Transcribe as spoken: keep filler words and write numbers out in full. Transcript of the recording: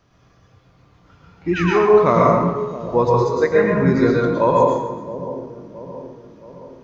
Kishore Khan was the second regent of